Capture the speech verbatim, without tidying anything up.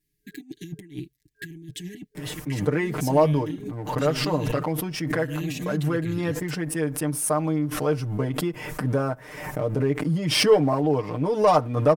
Дрейк молодой. Ну, хорошо. В таком случае, как вы мне опишете тем самые флешбеки, когда Дрейк еще моложе. Ну ладно, да.